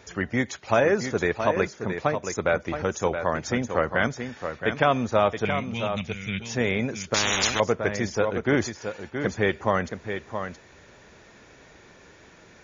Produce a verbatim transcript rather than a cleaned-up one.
It's rebuked players rebuked for their public for complaints, their public about complaints the hotel about quarantine, the hotel program. quarantine program. It comes after World number thirteen, Spain's Robert Batista Agut compared quarantine.